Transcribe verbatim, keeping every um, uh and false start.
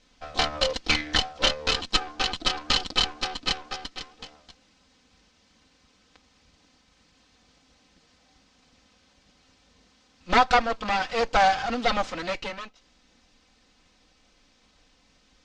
Makamotma eta anundama funene kemen